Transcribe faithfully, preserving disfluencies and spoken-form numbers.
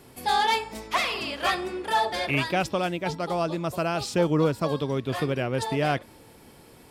Ikastolan ikasitako baldin bazara, seguru ezagutuko dituzu bere abestiak.